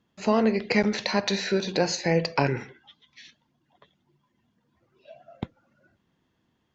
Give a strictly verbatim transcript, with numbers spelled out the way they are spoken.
vorne gekämpft hatte, führte das Feld an.